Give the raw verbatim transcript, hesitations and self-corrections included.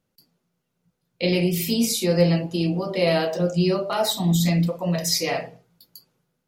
El edificio del antiguo teatro dio paso a un centro comercial.